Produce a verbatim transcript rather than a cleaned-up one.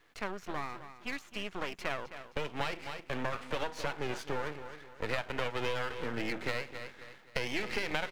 Toe's Law. Here's Steve Leto. Both Mike and Mark Phillips sent me the story. It happened over there in the U K. A U K medical